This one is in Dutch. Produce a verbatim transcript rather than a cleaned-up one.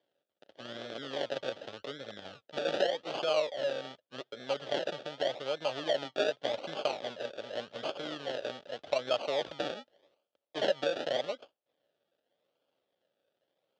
Uh, en dan wil ik dat even van kinderen mee. Maar dat is dus wel een motivatiepunt eigenlijk, maar hoe jij niet werkt naar FIFA en, en, en, en, en streamen en, en gewoon jouw zorgen doen. Is het dus veranderd?